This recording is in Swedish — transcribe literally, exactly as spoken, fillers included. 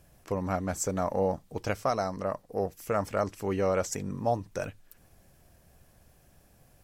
på de här mässorna och, och träffa alla andra och framförallt få göra sin monter.